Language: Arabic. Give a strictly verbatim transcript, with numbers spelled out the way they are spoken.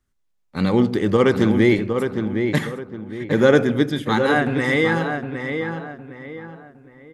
انا قلت اداره البيت. اداره البيت اداره البيت مش معناها ان هي